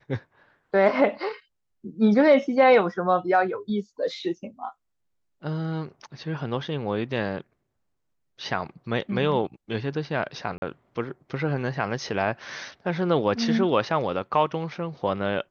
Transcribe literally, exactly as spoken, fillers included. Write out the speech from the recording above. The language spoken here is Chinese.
对，你就业期间有什么比较有意思的事情吗？嗯，其实很多事情我有点想没没嗯有有些东西想想的不是不是很能想得起来，但是呢，我其实嗯我像我的高中生活呢。